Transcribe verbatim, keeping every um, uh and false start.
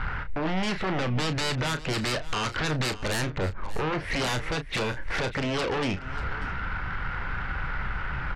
उन्नीस सौ नब्बे के दहाके के आखिर के परैंत वो सियासत च सक्रिय हुई।